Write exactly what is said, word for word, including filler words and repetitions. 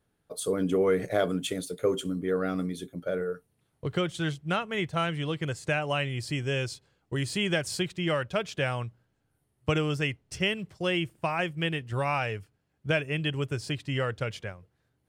So enjoy having a chance to coach him and be around him. He's a competitor. Well, Coach, there's not many times you look in a stat line and you see this, where you see that sixty-yard touchdown, but it was a ten-play, five-minute drive that ended with a sixty-yard touchdown.